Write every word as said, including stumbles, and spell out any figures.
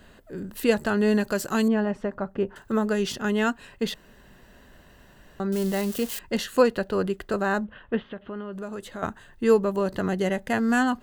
fiatal nőnek az anyja leszek, aki maga is anya, és mindenki, és folytatódik tovább összefonódva, hogyha jóba voltam a gyerekemmel,